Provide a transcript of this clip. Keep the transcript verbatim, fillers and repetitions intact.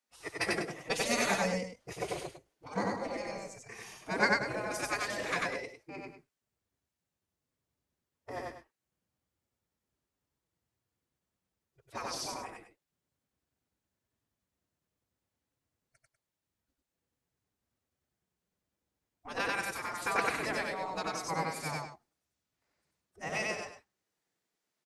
مدرس فرنساوي مدرس فرنساوي